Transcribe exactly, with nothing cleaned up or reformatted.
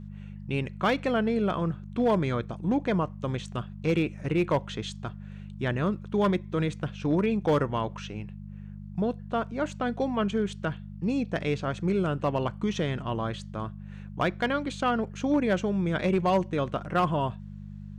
niin kaikilla niillä on tuomioita lukemattomista eri rikoksista, ja ne on tuomittu niistä suuriin korvauksiin. Mutta jostain kumman syystä niitä ei saisi millään tavalla kyseenalaistaa, vaikka ne onkin saanut suuria summia eri valtiolta rahaa